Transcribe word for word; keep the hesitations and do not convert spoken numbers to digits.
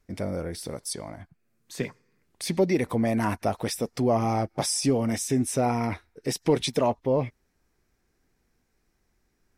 all'interno della ristorazione. Sì. Si può dire com'è nata questa tua passione senza esporci troppo?